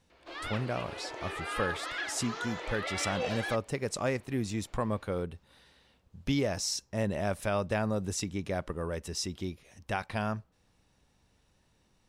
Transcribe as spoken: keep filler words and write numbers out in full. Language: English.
twenty dollars off your first SeatGeek purchase on N F L tickets. All you have to do is use promo code B S N F L. Download the SeatGeek app or go right to SeatGeek dot com.